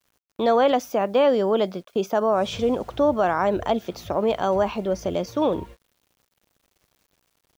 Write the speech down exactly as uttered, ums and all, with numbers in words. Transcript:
نوال السعداوي ولدت في سبعة وعشرين أكتوبر عام ألف وتسعمائة وواحد وثلاثين.